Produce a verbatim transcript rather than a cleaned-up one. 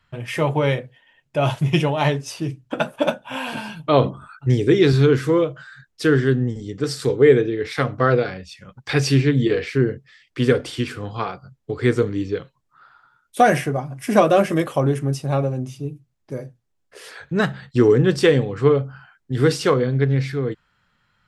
呃社会的那种爱情。哦，你的意思是说，就是你的所谓的这个上班的爱情，它其实也是比较提纯化的，我可以这么理解吗？算是吧，至少当时没考虑什么其他的问题。对。那有人就建议我说，你说校园跟这社会。